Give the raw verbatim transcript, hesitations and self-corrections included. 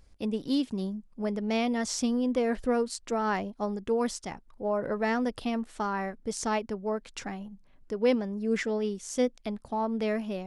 In the evening, when the men are singing their throats dry on the doorstep or around the campfire beside the work train, the women usually sit and comb their hair.